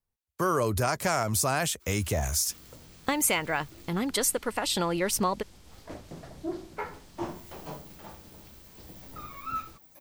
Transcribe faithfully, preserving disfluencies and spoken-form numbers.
burrow.com slash ACAST. I'm Sandra, and I'm just the professional your small business.